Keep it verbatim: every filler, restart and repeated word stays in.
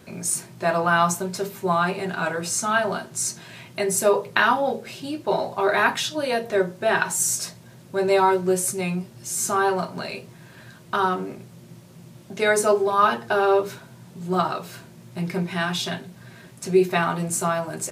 that allows them to fly in utter silence. And so owl people are actually at their best when they are listening silently. Um, there's a lot of love and compassion to be found in silence.